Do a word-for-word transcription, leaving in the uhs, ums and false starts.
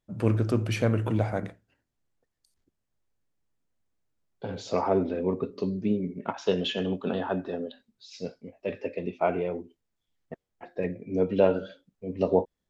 برج طب شامل كل حاجة. الصراحة البرج الطبي من أحسن المشاريع اللي ممكن أي حد يعملها، بس محتاج تكاليف عالية أوي. محتاج مبلغ مبلغ